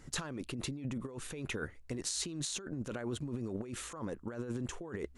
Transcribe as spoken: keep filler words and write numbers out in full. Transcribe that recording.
time, it continued to grow fainter, and it seemed certain that I was moving away from it rather than toward it.